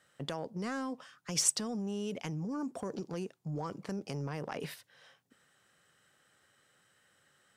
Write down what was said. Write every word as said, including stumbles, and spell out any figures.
adult now, I still need and more importantly, want them in my life.